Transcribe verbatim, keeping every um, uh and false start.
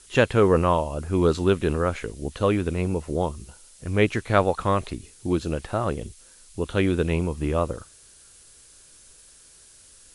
Chateau Renaud, who has lived in Russia, will tell you the name of one, and Major Cavalcanti, who is an Italian, will tell you the name of the other.